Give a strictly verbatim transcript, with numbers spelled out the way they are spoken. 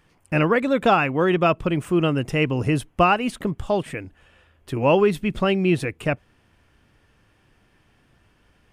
And a regular guy worried about putting food on the table, his body's compulsion to always be playing music kept